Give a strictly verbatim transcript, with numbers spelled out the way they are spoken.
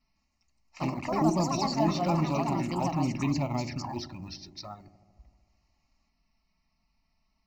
Von Oktober bis Ostern sollte ein Auto mit Winterreifen ausgerüstet sein.